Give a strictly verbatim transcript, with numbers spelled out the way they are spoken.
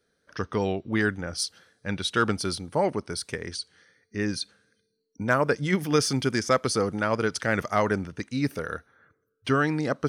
electrical weirdness and disturbances involved with this case is, now that you've listened to this episode, now that it's kind of out into the ether, during the episode